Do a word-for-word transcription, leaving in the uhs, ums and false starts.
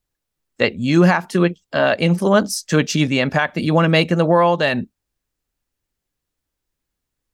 that you have to uh, influence to achieve the impact that you want to make in the world. And